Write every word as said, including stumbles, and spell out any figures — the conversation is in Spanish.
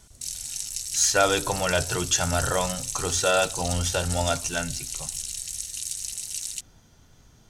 Sabe como la trucha marrón cruzada con un salmón atlántico.